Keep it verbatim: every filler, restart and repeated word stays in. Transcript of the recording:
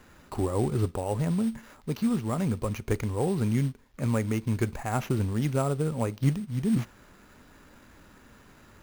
grow as a ball handler. Like, he was running a bunch of pick and rolls, and you and like making good passes and reads out of it. Like, you you didn't